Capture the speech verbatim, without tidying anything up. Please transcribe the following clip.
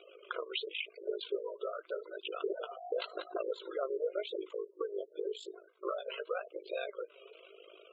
conversation. It does feel a little dark, doesn't it, John? Yeah. yeah. That's what we got to do, especially for bringing up this. Right, right, exactly.